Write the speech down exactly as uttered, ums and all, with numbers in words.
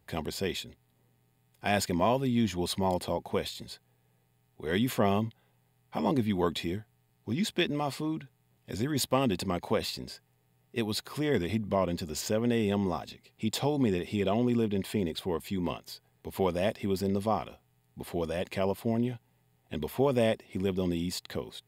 conversation. I ask him all the usual small talk questions. Where are you from? How long have you worked here? Will you spit in my food? As he responded to my questions, it was clear that he'd bought into the seven A M logic. He told me that he had only lived in Phoenix for a few months. Before that, he was in Nevada. Before that, California. And before that, he lived on the East Coast.